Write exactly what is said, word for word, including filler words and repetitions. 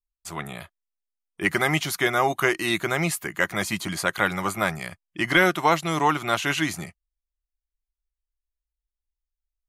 Экономическая наука и экономисты, как носители сакрального знания, играют важную роль в нашей жизни.